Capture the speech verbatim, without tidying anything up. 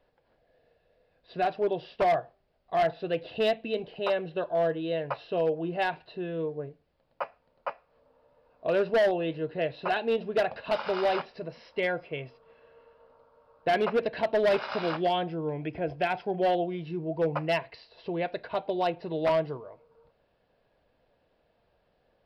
So that's where they'll start. Alright, so they can't be in cams they're already in. So we have to... Wait. Oh, there's Waluigi. Okay, so that means we got to cut the lights to the staircase. That means we have to cut the lights to the laundry room, because that's where Waluigi will go next. So we have to cut the light to the laundry room.